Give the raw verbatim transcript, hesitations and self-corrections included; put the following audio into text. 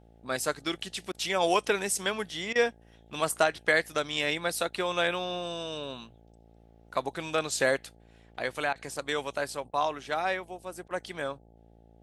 Mas só que duro que, tipo, tinha outra nesse mesmo dia, numa cidade perto da minha aí, mas só que eu, eu não... Acabou que não dando certo. Aí eu falei, ah, quer saber, eu vou estar em São Paulo já, eu vou fazer por aqui mesmo.